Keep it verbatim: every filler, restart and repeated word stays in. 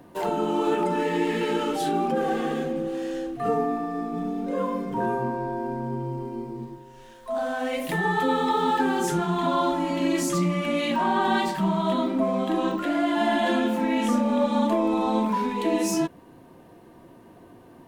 Goodwill to men. Boom, boom, boom. I thought as how this day had come, the belfries all on Christmas.